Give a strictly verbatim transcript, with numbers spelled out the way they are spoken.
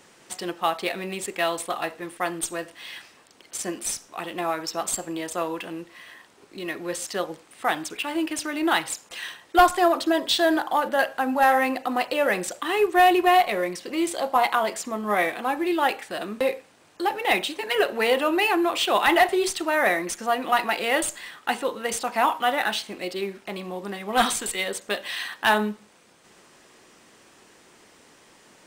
dinner party. I mean, these are girls that I've been friends with since, I don't know, I was about seven years old, and you know, we're still friends, which I think is really nice. Last thing I want to mention are that I'm wearing are my earrings. I rarely wear earrings, but these are by Alex Monroe and I really like them. So let me know, do you think they look weird on me? I'm not sure. I never used to wear earrings because I didn't like my ears. I thought that they stuck out, and I don't actually think they do any more than anyone else's ears, but um,